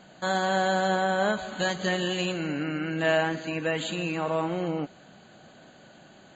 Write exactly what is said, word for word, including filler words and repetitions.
كافة للناس بشيرا